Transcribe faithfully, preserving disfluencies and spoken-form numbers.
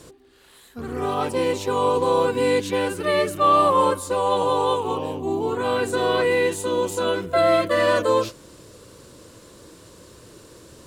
Раді чоловіче зріс Бога Отцього, у рай за Ісусом піде душ.